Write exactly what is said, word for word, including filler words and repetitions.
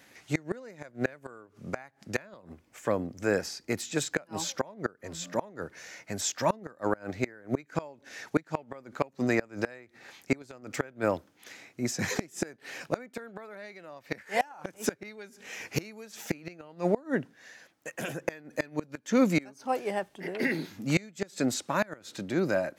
you really have never backed down from this. It's just gotten no. stronger and stronger and stronger around here. And we called we called Brother Copeland the other day. He was on the treadmill. He said, he said, let me turn Brother Hagin off here. Yeah. So he was he was feeding on the Word. And and with the two of you, that's what you have to do. You just inspire us to do that.